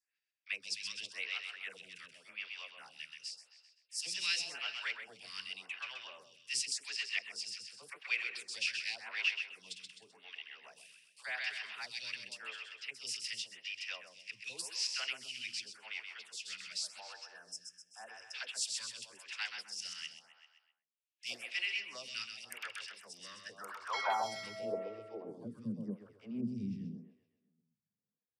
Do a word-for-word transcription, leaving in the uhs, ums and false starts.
Make this positive unforgettable premium love knot necklace. Symbolizing an unbreakable bond and eternal love, this exquisite necklace is the perfect way to express your admiration for the most important woman in your life. Crafted from high-quality materials with meticulous attention to detail, it boasts a stunning cubic zirconia crystal surrounded by smaller gems, adding a touch of sparkle to its timeless design. The Infinity Love Knot pendant represents a love that knows no bounds, making it meaningful and personal for any occasion.